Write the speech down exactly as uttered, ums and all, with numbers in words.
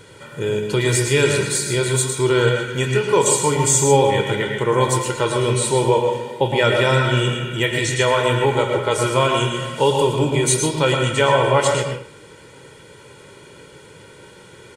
To jest Jezus. Jezus, który nie tylko w swoim słowie, tak jak prorocy przekazując słowo, objawiali jakieś działanie Boga, pokazywali, oto Bóg jest tutaj i działa właśnie